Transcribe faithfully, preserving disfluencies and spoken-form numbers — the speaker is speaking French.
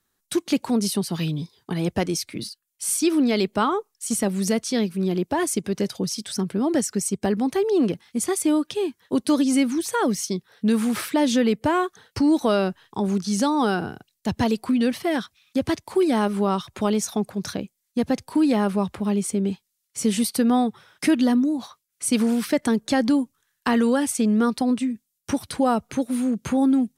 toutes les conditions sont réunies. Voilà, il n'y a pas d'excuse. Si vous n'y allez pas, si ça vous attire et que vous n'y allez pas, c'est peut-être aussi tout simplement parce que c'est pas le bon timing. Et ça, c'est OK. Autorisez-vous ça aussi. Ne vous flagellez pas pour, euh, en vous disant euh, « t'as pas les couilles de le faire ». Il n'y a pas de couilles à avoir pour aller se rencontrer. Il n'y a pas de couilles à avoir pour aller s'aimer. C'est justement que de l'amour. C'est vous vous faites un cadeau. Aloha, c'est une main tendue. Pour toi, pour vous, pour nous.